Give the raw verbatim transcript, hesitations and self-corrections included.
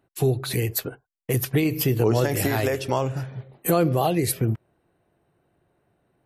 vorgesehen. Jetzt blöd wieder mal. Wo hast du das letzte Mal? Ja, im Wallis.